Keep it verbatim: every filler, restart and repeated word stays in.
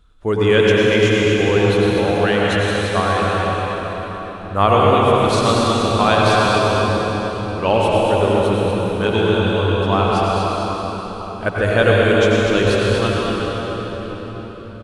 for the education of boys of all ranks of society, not only for the sons of the highest level, but also for those of the middle and lower classes, at the head of which he placed